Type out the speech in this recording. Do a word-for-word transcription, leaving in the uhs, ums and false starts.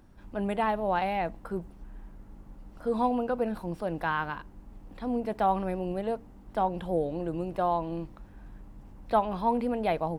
มันไม่ได้เพราะว่าแอบคือคือห้องมันก็เป็นของส่วนกลางอะถ้ามึงจะจองทำไมมึงไม่เลือกจองโถงหรือมึงจองจองห้องที่มันใหญ่กว่าห